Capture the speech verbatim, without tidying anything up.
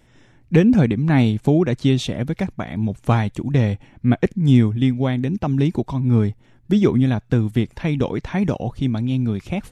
Đến thời điểm này, Phú đã chia sẻ với các bạn một vài chủ đề mà ít nhiều liên quan đến tâm lý của con người. Ví dụ như là từ việc thay đổi thái độ khi mà nghe người khác